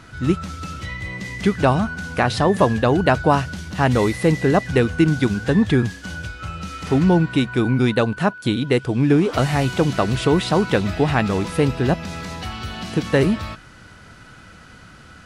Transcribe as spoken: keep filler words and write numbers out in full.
League. Trước đó, cả sáu vòng đấu đã qua, Hà Nội Fan Club đều tin dùng Tấn Trường. Thủ môn kỳ cựu người Đồng Tháp chỉ để thủng lưới ở hai trong tổng số sáu trận của Hà Nội Fan Club. Thực tế,